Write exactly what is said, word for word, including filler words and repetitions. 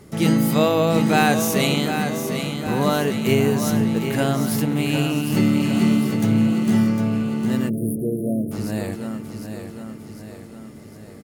Looking for by saying what it is that comes to me. Then it just goes on from there.